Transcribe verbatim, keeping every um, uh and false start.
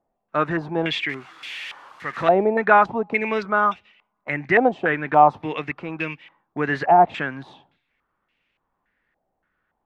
of his ministry, proclaiming the gospel of the kingdom with his mouth and demonstrating the gospel of the kingdom with his actions.